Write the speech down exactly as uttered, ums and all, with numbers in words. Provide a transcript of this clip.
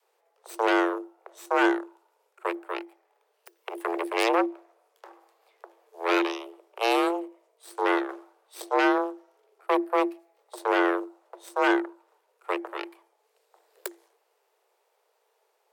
slow, slow, quick, quick. And from a different angle. Ready, and slow, slow, quick, quick, slow, slow, quick, quick.